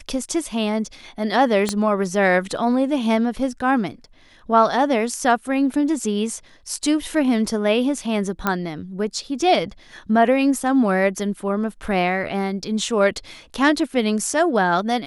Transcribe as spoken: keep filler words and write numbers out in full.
kissed his hand, and others, more reserved, only the hem of his garment, while others, suffering from disease, stooped for him to lay his hands upon them, which he did, muttering some words in form of prayer, and, in short, counterfeiting so well that